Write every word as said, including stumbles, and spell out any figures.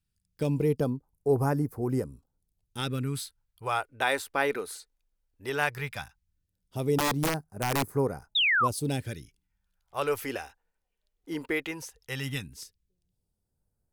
कम्ब्रेटम ओभालिफोलियम, आबनुस वा डायोस्पाइरोस निलाग्रिका, हबेनेरिया रारिफ्लोरा वा सुनाखरी, अलोफिला, इम्पेटिन्स एलिगेन्स।